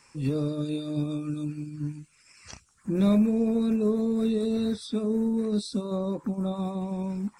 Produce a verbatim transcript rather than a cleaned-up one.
Yayanam Namo Loye Sauva Sahunam